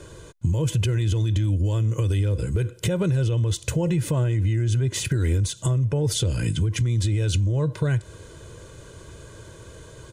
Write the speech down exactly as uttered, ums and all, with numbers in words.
Most attorneys only do one or the other, but Kevin has almost twenty-five years of experience on both sides, which means he has more practice.